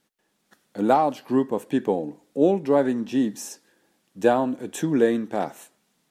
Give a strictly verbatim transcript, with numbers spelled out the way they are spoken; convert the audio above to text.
A large group of people, all driving jeeps, down a two lane path.